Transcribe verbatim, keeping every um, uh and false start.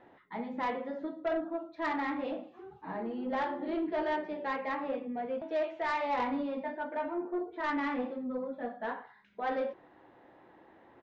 आणि साडीचं सूत पण खूप छान आहे आणि लाल ग्रीन कलरचे काट आहेत, मध्ये चेक्स आहे आणि याचा कपडा पण खूप छान आहे, तुम्ही बघू शकता क्वालिटी